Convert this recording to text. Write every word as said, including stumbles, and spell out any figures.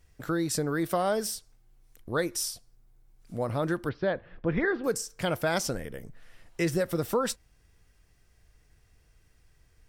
increase in refis, rates, one hundred percent. But here's what's kind of fascinating is that for the first